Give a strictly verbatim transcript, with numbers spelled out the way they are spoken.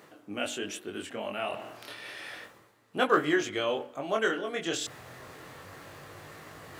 message that has gone out. A number of years ago, I'm wondering, let me just